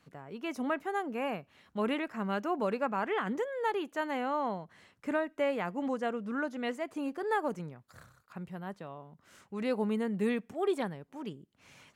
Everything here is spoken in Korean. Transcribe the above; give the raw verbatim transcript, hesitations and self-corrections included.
예쁘다. 이게 정말 편한 게 머리를 감아도 머리가 말을 안 듣는 날이 있잖아요. 그럴 때 야구 모자로 눌러주면 세팅이 끝나거든요. 크, 간편하죠. 우리의 고민은 늘 뿔이잖아요. 뿔이.